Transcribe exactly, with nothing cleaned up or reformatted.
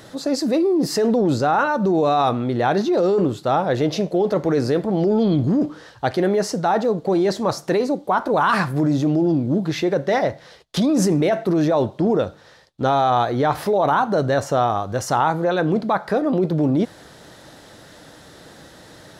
Isso vem sendo usado há milhares de anos, tá? A gente encontra, por exemplo, mulungu. Aqui na minha cidade eu conheço umas três ou quatro árvores de mulungu que chega até quinze metros de altura. Na... E a florada dessa, dessa árvore ela é muito bacana, muito bonita.